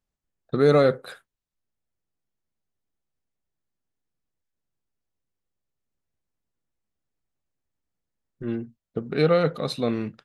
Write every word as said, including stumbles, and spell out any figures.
طب ايه رأيك؟ مم. طب ايه رأيك اصلا؟